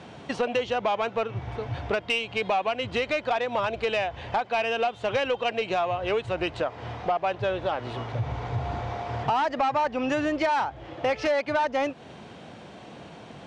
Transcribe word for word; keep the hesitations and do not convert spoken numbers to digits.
संदेश आहे बाबांप्रती की बाबांनी जे काही कार्य महान केले आहे ह्या कार्याचा लाभ सगळ्या लोकांनी घ्यावा एवढी सदिच्छा बाबांच्या आदेश। आज बाबा जुमजुजींच्या एकशे एकव्या जयंती